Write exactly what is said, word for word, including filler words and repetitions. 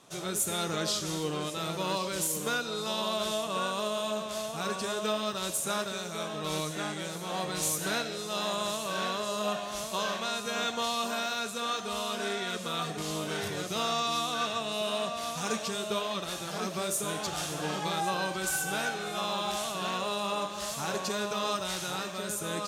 به سر شور و نوا بسم الله، هر که دارد سر همراهی ما بسم الله. آمده ماه عزاداری محبوب خدا، هر که دارد حبس کرب و بلا بسم الله، هر که دارد حبس